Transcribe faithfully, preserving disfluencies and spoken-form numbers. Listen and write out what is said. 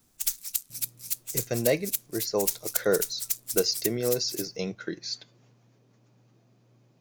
If a negative result occurs, the stimulus is increased.